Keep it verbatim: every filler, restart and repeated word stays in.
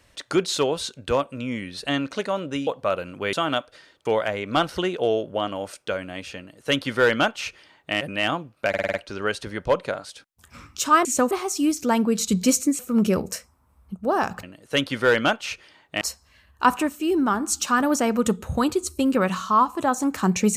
good source dot news and click on the support button where you sign up for a monthly or one-off donation. Thank you very much. And now, back to the rest of your podcast. China itself has used language to distance from guilt. It worked. Thank you very much. And after a few months, China was able to point its finger at half a dozen countries